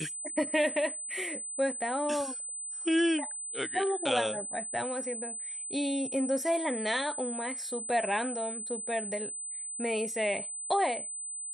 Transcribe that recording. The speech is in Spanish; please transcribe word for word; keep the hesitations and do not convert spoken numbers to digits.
Pues estamos, Ok, estamos ah, jugando, pues estamos haciendo. Y entonces de la nada, un más súper random, súper del, me dice, oye.